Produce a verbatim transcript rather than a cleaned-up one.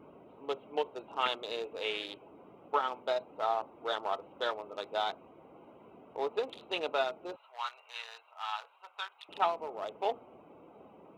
which most of the time is a brown best uh, ramrod, a spare one that I got. But what's interesting about this one is uh, this is a thirty-two caliber rifle.